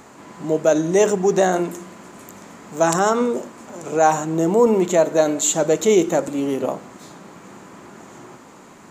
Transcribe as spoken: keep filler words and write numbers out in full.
مبلغ بودند و هم راهنمون میکردند شبکه تبلیغی را.